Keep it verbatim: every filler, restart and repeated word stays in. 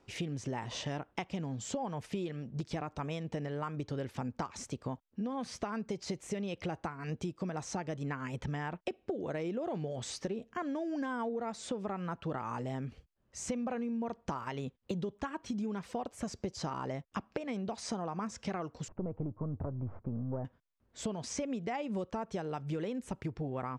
I film slasher è che non sono film dichiaratamente nell'ambito del fantastico, nonostante eccezioni eclatanti come la saga di Nightmare, eppure i loro mostri hanno un'aura sovrannaturale. Sembrano immortali e dotati di una forza speciale appena indossano la maschera o il costume che li contraddistingue. Sono semidei votati alla violenza più pura,